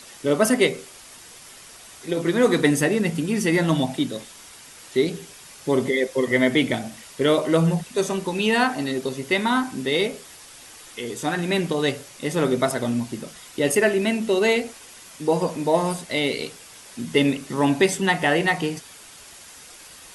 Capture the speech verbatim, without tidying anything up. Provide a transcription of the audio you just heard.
Lo que pasa es que lo primero que pensaría en extinguir serían los mosquitos, ¿sí? Porque, porque me pican. Pero los mosquitos son comida en el ecosistema de, eh, son alimento de, eso es lo que pasa con el mosquito. Y al ser alimento de, vos, vos eh, te rompes una cadena que es